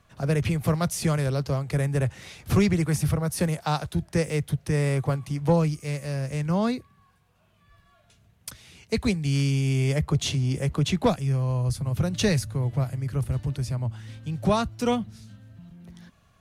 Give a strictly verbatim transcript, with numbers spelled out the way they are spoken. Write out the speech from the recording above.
avere più informazioni, dall'altro anche rendere fruibili queste informazioni a tutte e tutte quanti voi e, e noi. E quindi eccoci, eccoci qua, io sono Francesco, qua ai microfoni appunto siamo in quattro.